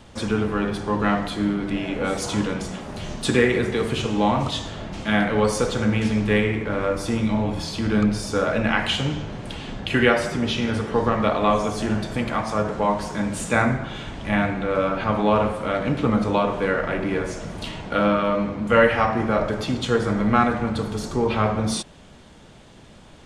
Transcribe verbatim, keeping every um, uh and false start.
to deliver this program to the uh, students. Today is the official launch, and it was such an amazing day uh, seeing all of the students uh, in action. Curiosity Machine is a program that allows the student to think outside the box in STEM and uh, have a lot of uh, implement a lot of their ideas. Um, very happy that the teachers and the management of the school have been